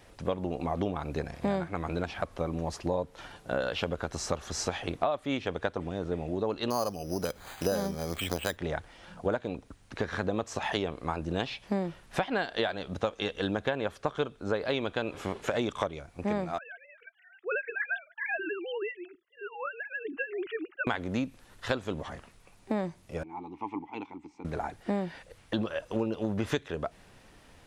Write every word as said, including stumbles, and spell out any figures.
برضه معدومه عندنا، يعني م. احنا ما عندناش حتى المواصلات، شبكات الصرف الصحي، اه في شبكات المياه زي موجوده والاناره موجوده، ده ما فيش مشاكل يعني، ولكن كخدمات صحيه ما عندناش. م. فاحنا يعني المكان يفتقر زي اي مكان في اي قريه يمكن، م. ولكن احنا حل المواضيع هو ان احنا نبدا مجتمع جديد خلف البحيره، م. يعني على ضفاف البحيره خلف السد العالي، م. وبفكر بقى